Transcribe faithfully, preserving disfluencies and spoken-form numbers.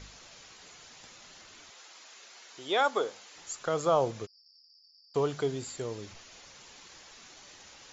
Я бы сказал бы, только веселый.